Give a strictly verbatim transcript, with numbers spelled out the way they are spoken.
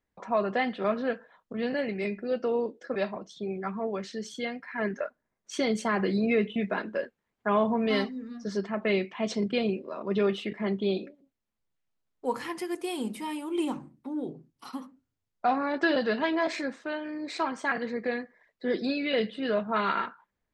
套的，但主要是我觉得那里面歌都特别好听。然后我是先看的线下的音乐剧版本，然后后面嗯嗯嗯，就是它被拍成电影了，我就去看电影。我看这个电影居然有两部。啊，对对对，它应该是分上下，就是跟就是音乐剧的话。